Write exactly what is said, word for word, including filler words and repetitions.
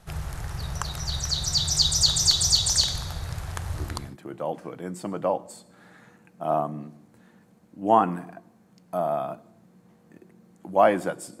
moving into adulthood, and some adults. Um, one, uh, why is that